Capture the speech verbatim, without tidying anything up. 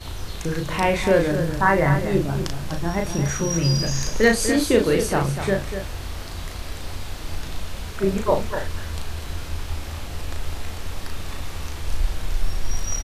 就是拍摄的发源地吧，好像还挺出名的，它叫吸血鬼小镇。